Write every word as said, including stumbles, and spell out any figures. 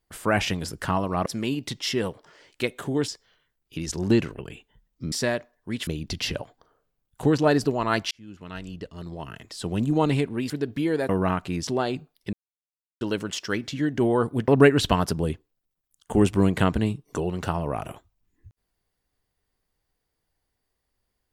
refreshing as the Colorado. It's made to chill. Get Coors. It is literally set, reach, made to chill. Coors Light is the one I choose when I need to unwind. So when you want to hit reach for the beer that Rockies Light and delivered straight to your door, we celebrate responsibly. Coors Brewing Company, Golden, Colorado.